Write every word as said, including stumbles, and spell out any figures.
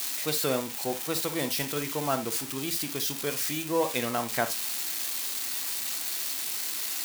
Questo, è un, questo qui è un centro di comando futuristico e super figo e non ha un cazzo.